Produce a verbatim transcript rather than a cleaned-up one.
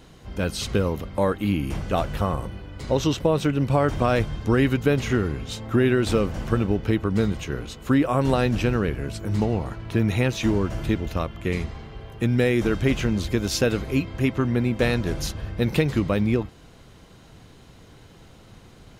That's spelled R E dot com. Also sponsored in part by Brave Adventures, creators of printable paper miniatures, free online generators, and more to enhance your tabletop game. In May, their patrons get a set of eight paper mini bandits and Kenku by Neil